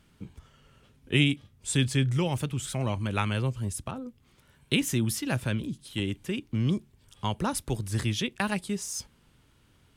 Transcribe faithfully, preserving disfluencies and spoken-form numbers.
Et c'est, c'est de là, en fait, où sont leur, la maison principale. Et c'est aussi la famille qui a été mise en place pour diriger Arrakis.